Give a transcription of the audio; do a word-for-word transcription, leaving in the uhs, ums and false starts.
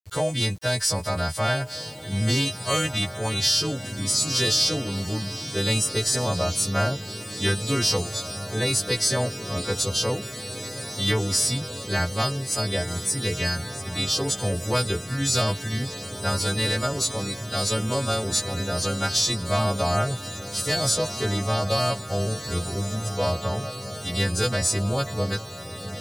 combien de temps qu'ils sont en affaires, mais un des points chauds, des sujets chauds au niveau de l'inspection en bâtiment, il y a deux choses. L'inspection en cas de surchauffe, il y a aussi la vente sans garantie légale. C'est des choses qu'on voit de plus en plus dans un élément où on est dans un moment où on est dans un marché de vendeurs, qui fait en sorte que les vendeurs ont le gros bout du bâton. Ils viennent dire, ben c'est moi qui vais mettre